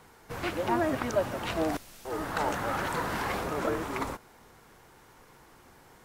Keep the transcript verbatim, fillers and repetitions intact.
It has to be like a full